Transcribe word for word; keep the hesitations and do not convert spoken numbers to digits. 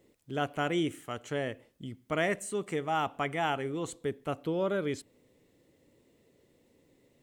la tariffa, cioè il prezzo che va a pagare lo spettatore rispetto